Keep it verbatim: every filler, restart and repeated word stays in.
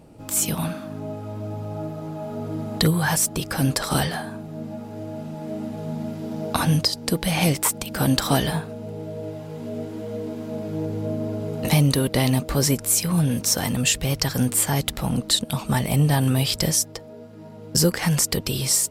Du hast die Kontrolle. Und du behältst die Kontrolle. Wenn du deine Position zu einem späteren Zeitpunkt nochmal ändern möchtest, so kannst du dies